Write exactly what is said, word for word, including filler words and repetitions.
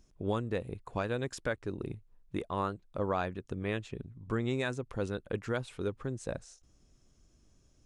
One day, quite unexpectedly, the aunt arrived at the mansion, bringing as a present a dress for the princess.